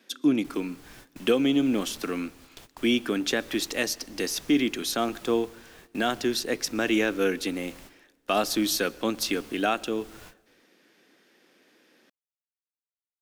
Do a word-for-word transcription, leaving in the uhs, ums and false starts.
unicum Dominum nostrum, qui conceptus est de Spiritu Sancto, natus ex Maria Virgine, passus a Pontio Pilato,